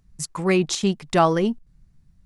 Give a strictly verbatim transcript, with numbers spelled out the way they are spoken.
gray cheek dully.